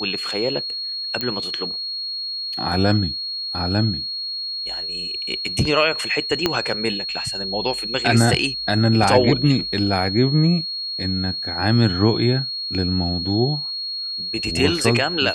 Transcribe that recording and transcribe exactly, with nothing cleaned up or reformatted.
واللي في خيالك قبل ما تطلبه. عالمي. عالمي. يعني اديني رأيك في الحتة دي وهكمل لك لحسن الموضوع في دماغي لسه انا ايه انا اللي بيطول. عاجبني اللي عاجبني انك عامل رؤية للموضوع. بديتيلز ووصلت. كاملة.